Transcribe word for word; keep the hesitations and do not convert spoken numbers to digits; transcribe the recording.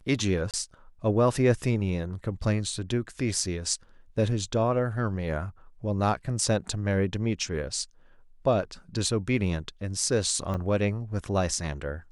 Aegeus, a wealthy Athenian, complains to Duke Theseus that his daughter Hermia will not consent to marry Demetrius, but, disobedient, insists on wedding with Lysander.